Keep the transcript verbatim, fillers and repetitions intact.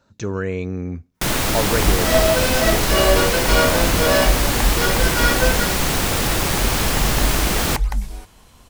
during our regular